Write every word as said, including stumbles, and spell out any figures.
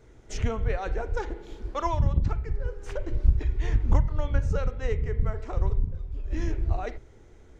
मुश्किलों पे आ जाता है, रो रो थक जाता है, घुटनों में सर दे के बैठा रोता है। आज